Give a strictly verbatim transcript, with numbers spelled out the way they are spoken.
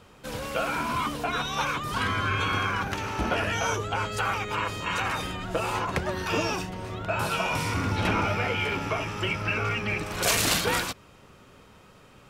May you both be blinded.